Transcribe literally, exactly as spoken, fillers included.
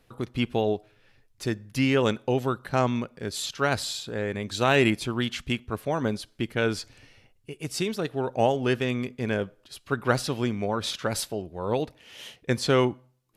with people to deal and overcome stress and anxiety to reach peak performance, because it seems like we're all living in a just progressively more stressful world. And so